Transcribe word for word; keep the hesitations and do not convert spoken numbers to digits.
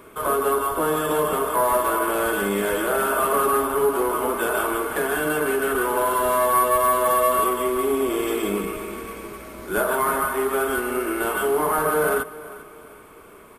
لأعذبنه عذابا